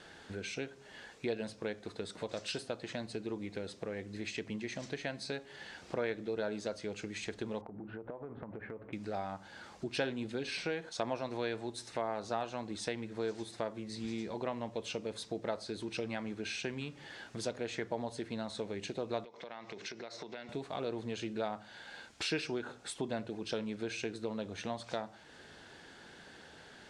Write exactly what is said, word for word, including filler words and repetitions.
wyższych. Jeden z projektów to jest kwota trzysta tysięcy, drugi to jest projekt dwieście pięćdziesiąt tysięcy. Projekt do realizacji oczywiście w tym roku budżetowym. Są to środki dla uczelni wyższych. Samorząd województwa, zarząd i sejmik województwa widzi ogromną potrzebę współpracy z uczelniami wyższymi w zakresie pomocy finansowej, czy to dla doktorantów, czy dla studentów, ale również i dla przyszłych studentów uczelni wyższych z Dolnego Śląska.